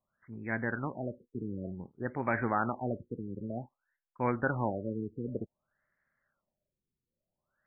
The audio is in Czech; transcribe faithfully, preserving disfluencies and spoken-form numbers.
Jadernou elektrárnu je považována elektrárna Calder Hall ve Velké Británii.